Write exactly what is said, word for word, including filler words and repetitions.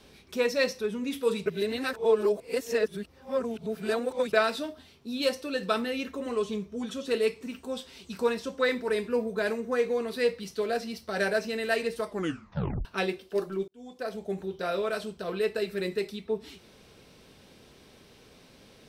¿Qué es esto? Es un dispositivo y esto les va a medir como los impulsos eléctricos y con esto pueden, por ejemplo, jugar un juego, no sé, de pistolas y disparar así en el aire. Esto va conectado al, por Bluetooth a su computadora, a su tableta, a diferentes equipos.